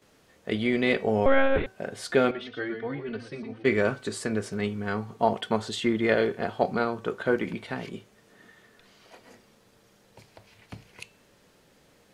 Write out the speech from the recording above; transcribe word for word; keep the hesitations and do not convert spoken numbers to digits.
a unit or a, a skirmish group or even a single figure, just send us an email, artmasterstudio at hotmail dot co dot uk.